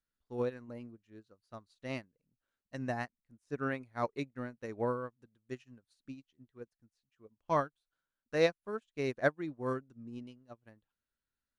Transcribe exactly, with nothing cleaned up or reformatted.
employed in languages of some standing, and that, considering how ignorant they were of the division of speech into its constituent parts, they at first gave every word the meaning of an entire